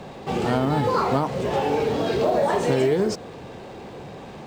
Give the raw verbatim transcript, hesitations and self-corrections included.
All right, well, there he is.